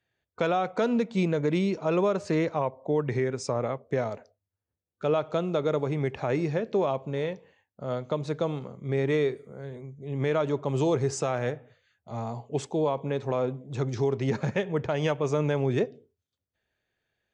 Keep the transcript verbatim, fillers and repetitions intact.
کلاکند کی نگری الور سے آپ کو ڈھیر سارا پیار۔ کلاکند اگر وہی مٹھائی ہے تو آپ نے کم سے کم میرے میرا جو کمزور حصہ ہے اس کو آپ نے تھوڑا جھکجھور دیا ہے، مٹھائیاں پسند ہیں مجھے۔